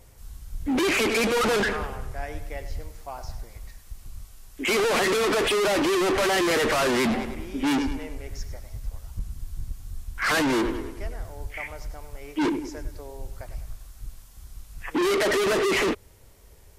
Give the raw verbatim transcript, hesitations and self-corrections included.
DCT model, die calcium phosphate, जी वो हड्डियों का चूरा, जी वो पड़ा है मेरे पास जी। जी इसमें मिक्स करें थोड़ा। हाँ जी ठीक है ना, वो कम से कम एक फीसद तो करें। ये तकरीबन